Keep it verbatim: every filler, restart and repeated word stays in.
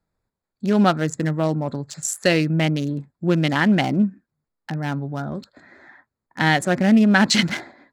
Your mother has been a role model to so many women and men around the world. Uh, so I can only imagine